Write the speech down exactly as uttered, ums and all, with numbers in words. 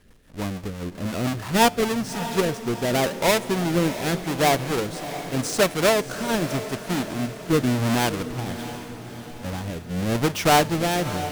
one day, and unhappily suggested that I often went after that horse and suffered all kinds of defeat in getting him out of the pasture, but I had never tried to ride him.